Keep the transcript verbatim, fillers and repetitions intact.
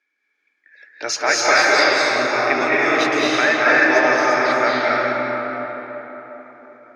Das Reichsverfahren immer noch nicht in allen Altformen verstanden.